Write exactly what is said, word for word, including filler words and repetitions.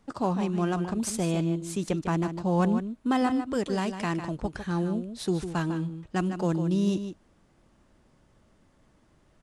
ขอให้หมอลำคำแสนสีจำปานครมาลำเปิดรายการของพวกเขาสู่ฟังลำก่อนนี้